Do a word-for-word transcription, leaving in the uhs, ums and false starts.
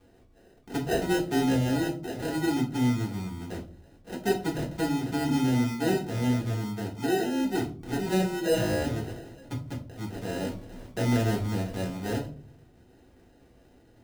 kita lihat perubahannya akan lebih tapi kita akan mengambil tangan dan bisa tangan saja